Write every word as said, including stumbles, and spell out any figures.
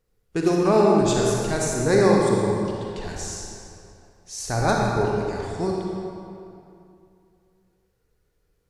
به دوران نشست کس نیازرد کس، سبب برد اگر خود